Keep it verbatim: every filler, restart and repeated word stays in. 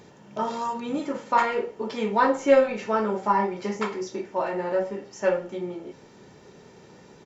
uh we need to find okay once here reach one oh five we just need to speak for another fif~ seventeen minute